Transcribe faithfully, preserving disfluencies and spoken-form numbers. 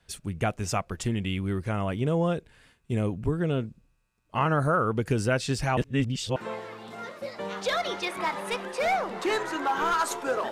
we got this opportunity, we were kind of like, you know what, you know, we're gonna honor her because that's just how. Jody just got sick too. Tim's in the hospital.